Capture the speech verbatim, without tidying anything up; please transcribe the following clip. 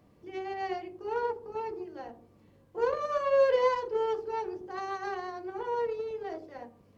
Лерко ходила, поряду сонця новілася.